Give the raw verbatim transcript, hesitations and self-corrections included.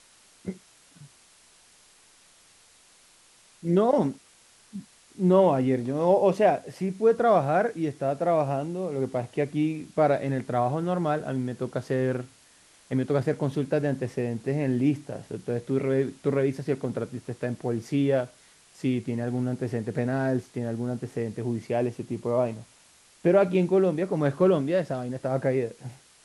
No, no, ayer yo, o sea, sí pude trabajar y estaba trabajando. Lo que pasa es que aquí, para, en el trabajo normal, a mí me toca hacer, a mí me toca hacer consultas de antecedentes en listas. Entonces tú, re- tú revisas si el contratista está en policía, si tiene algún antecedente penal, si tiene algún antecedente judicial, ese tipo de vaina. Pero aquí en Colombia, como es Colombia, esa vaina estaba caída.